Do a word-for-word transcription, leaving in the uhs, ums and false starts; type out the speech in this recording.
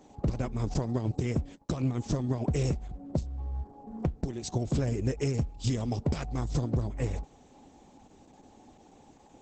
But that man from round there, gunman from round here. Bullets gon' fly in the air. Yeah, I'm a bad man from round here.